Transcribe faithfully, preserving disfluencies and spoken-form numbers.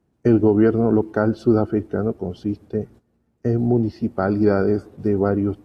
El gobierno local sudafricano consiste en municipalidades de varios